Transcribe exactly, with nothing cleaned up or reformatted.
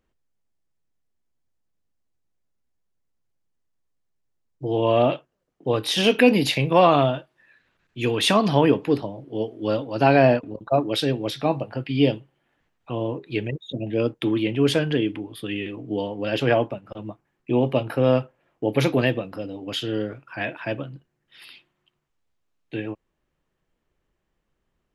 我我其实跟你情况有相同有不同。我我我大概我刚我是我是刚本科毕业嘛，然后也没想着读研究生这一步，所以我我来说一下我本科嘛，因为我本科我不是国内本科的，我是海海本的。对，